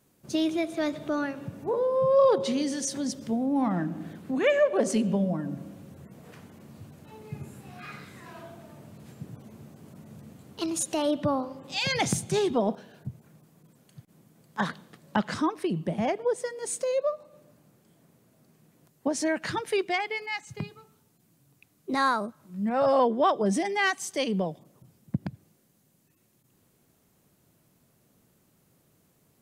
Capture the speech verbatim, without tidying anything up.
Jesus was born. Woo, Jesus was born. Where was he born? In a stable. In a stable? A, a comfy bed was in the stable? Was there a comfy bed in that stable? No. No, what was in that stable?